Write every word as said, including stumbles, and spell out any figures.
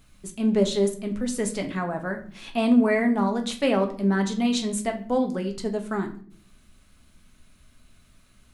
Ambitious and persistent, however, and where knowledge failed, imagination stepped boldly to the front.